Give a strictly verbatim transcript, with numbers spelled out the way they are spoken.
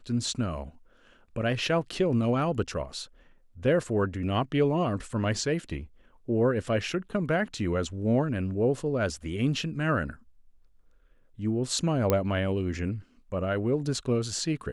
in snow, but I shall kill no albatross. Therefore do not be alarmed for my safety, or if I should come back to you as worn and woeful as the Ancient Mariner. You will smile at my illusion, but I will disclose a secret.